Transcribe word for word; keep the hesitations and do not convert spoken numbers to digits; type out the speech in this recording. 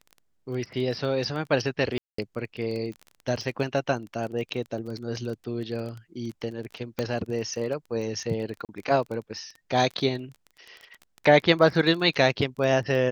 Uy, sí, eso, eso me parece terrible, porque darse cuenta tan tarde que tal vez no es lo tuyo y tener que empezar de cero puede ser complicado, pero pues cada quien, cada quien va a su ritmo y cada quien puede hacer